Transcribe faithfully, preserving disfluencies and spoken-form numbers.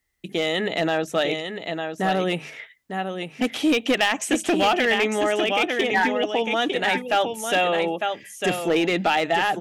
Again, and I was like, and I was Natalie, like, Natalie, I can't get access to water anymore. Like I can't do a whole month, and I felt so deflated by that.